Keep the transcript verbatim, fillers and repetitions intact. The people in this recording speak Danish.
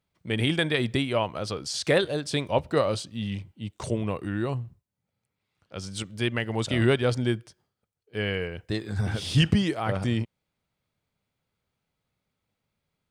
Men hele den der idé om, altså, skal alting opgøres i, i kroner og øre? Altså, det, man kan måske ja. høre, at jeg er sådan lidt øh, hippie-agtig. Ja.